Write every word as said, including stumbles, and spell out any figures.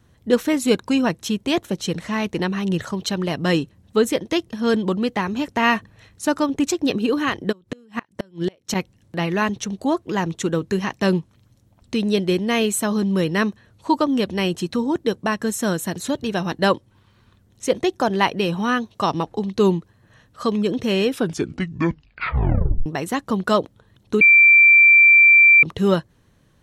được phê duyệt quy hoạch chi tiết và triển khai từ năm hai nghìn không trăm lẻ bảy với diện tích hơn bốn mươi tám héc ta do Công ty trách nhiệm hữu hạn đầu tư hạ tầng Lệ Trạch, Đài Loan, Trung Quốc làm chủ đầu tư hạ tầng. Tuy nhiên đến nay, sau hơn mười năm, khu công nghiệp này chỉ thu hút được ba cơ sở sản xuất đi vào hoạt động. Diện tích còn lại để hoang, cỏ mọc um tùm. Không những thế, phần diện tích đất, bãi rác công cộng, túi thừa.